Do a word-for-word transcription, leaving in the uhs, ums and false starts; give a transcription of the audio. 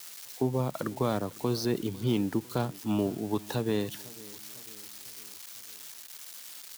kuba rwarakoze impinduka mu butabera